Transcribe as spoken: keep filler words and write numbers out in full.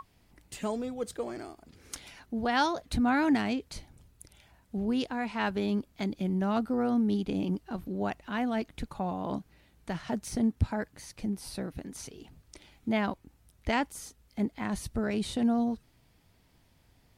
Tell me what's going on. Well, tomorrow night, we are having an inaugural meeting of what I like to call the Hudson Parks Conservancy. Now, that's an aspirational